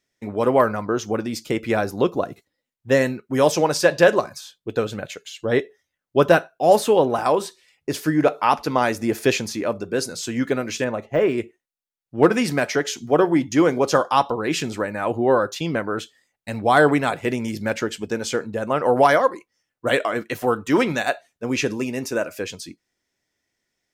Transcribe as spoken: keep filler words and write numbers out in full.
what do our numbers, what do these K P Is look like? Then we also want to set deadlines with those metrics, right? What that also allows is for you to optimize the efficiency of the business. So you can understand like, hey, what are these metrics? What are we doing? What's our operations right now? Who are our team members? And why are we not hitting these metrics within a certain deadline? Or why are we, right? If we're doing that, then we should lean into that efficiency.